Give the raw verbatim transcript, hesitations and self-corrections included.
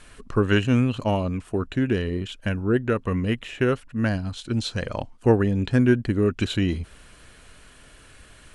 provisions on for two days, and rigged up a makeshift mast and sail, for we intended to go to sea.